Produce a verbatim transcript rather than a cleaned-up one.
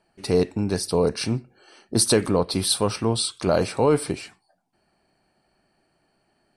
Varietäten des Deutschen ist der Glottisverschluss gleich häufig.